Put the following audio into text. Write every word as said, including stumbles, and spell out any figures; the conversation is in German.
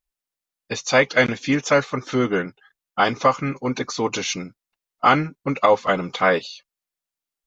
Es zeigt eine Vielzahl von Vögeln, einfachen und exotischen, an und auf einem Teich.